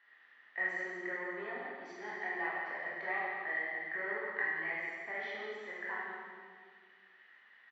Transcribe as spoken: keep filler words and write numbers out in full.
A single male is not allowed to adopt a girl unless special circumstances.